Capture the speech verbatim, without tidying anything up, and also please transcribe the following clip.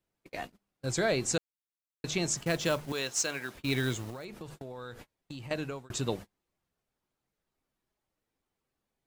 again. That's right. So I had a chance to catch up with Senator Peters right before he headed over to the